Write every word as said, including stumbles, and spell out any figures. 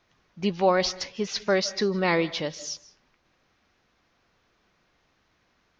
Divorced his first two marriages.